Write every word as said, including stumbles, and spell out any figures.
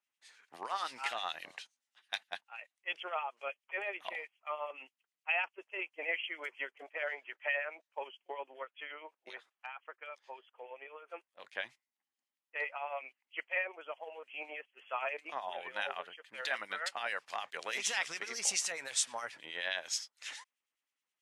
Ron uh, Kind. uh, it's Rob, but in any oh. case, um, I have to take an issue with your comparing Japan post-World War Two with yeah. Africa post-colonialism. Okay. They, um, Japan was a homogeneous society. Oh, now to condemn an entire population. Exactly, but at least he's saying they're smart. Yes.